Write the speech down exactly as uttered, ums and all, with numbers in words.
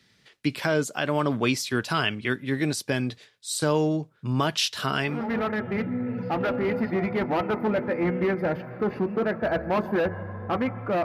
because I don't want to waste your time. You're you're going to spend so much time.